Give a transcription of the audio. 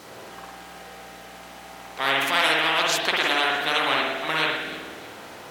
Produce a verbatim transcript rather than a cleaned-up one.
All right, finally, I'll just pick another, another one. I'm going to